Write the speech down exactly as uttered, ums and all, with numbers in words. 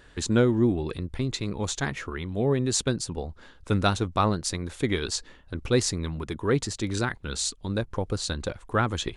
There is no rule in painting or statuary more indispensable than that of balancing the figures and placing them with the greatest exactness on their proper center of gravity.